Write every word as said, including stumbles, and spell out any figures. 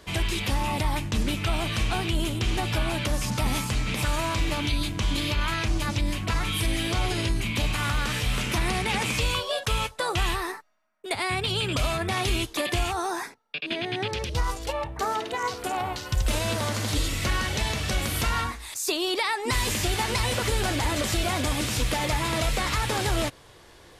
時から巫女鬼のことしてその身に上がる罰を受けた。悲しいことは何もないけど夕焼けをやって手を引かれてさ。知らない知らない僕は何も知らない。叱られた後の